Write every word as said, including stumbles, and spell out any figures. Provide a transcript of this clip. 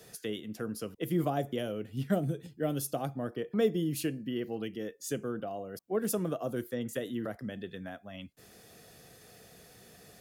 state in terms of if you've I P O'd, you're on the you're on the stock market, maybe you shouldn't be able to get S I B R dollars. What are some of the other things that you recommended in that lane?